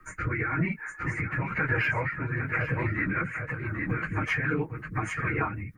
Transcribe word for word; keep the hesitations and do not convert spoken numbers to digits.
Mastroianni ist die Tochter der Schauspielerin Catherine Deneuve und Marcello Mastroianni.